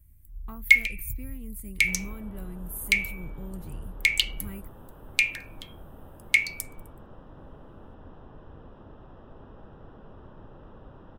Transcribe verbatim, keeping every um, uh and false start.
After experiencing a mind-blowing sensual orgy, Mike